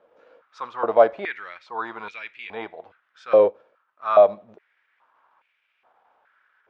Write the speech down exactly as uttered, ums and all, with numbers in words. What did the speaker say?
some sort of I P address, or even is I P enabled. So um,